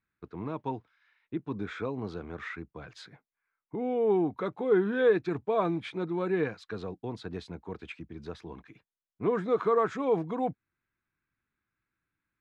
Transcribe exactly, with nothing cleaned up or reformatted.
потом на пол и подышал на замерзшие пальцы. — У, какой ветер, паныч, на дворе! — сказал он, садясь на корточки перед заслонкой. — Нужно хорошо в группу